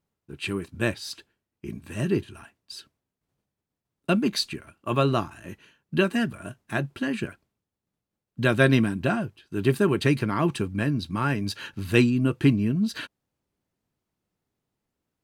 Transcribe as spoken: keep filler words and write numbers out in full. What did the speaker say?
that showeth best in varied lights. A mixture of a lie doth ever add pleasure. Doth any man doubt that if there were taken out of men's minds vain opinions,